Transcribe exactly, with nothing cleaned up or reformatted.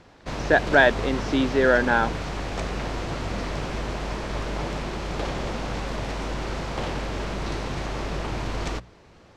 set red in C zero now.